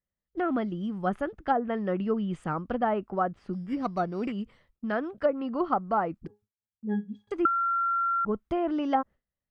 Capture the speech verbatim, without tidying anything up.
ನಮ್ಮಲ್ಲಿ ವಸಂತಕಾಲದಲ್ಲಿ ನಡೆಯೋ ಈ ಸಾಂಪ್ರದಾಯಿಕವಾದ ಸುಗ್ಗಿ ಹಬ್ಬ ನೋಡಿ ನನ್ ಕಣ್ಣಿಗೂ ಹಬ್ಬ ಆಯ್ತು. ನಂಗ್ ಇಷ್ಟ್ ದಿನ ಗೊತ್ತೇ ಇರ್ಲಿಲ್ಲ.